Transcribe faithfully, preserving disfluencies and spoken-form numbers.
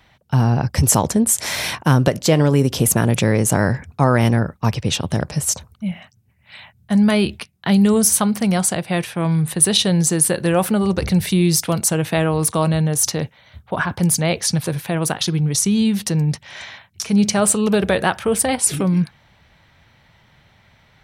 uh, consultants. Um, but generally, the case manager is our R N or occupational therapist. Yeah. And Mike, I know something else I've heard from physicians is that they're often a little bit confused once a referral has gone in as to what happens next and if the referral's actually been received. And can you tell us a little bit about that process from...